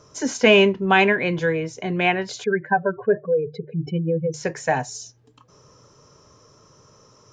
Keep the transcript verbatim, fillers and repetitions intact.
Sustained minor injuries and managed to recover quickly to continue his success.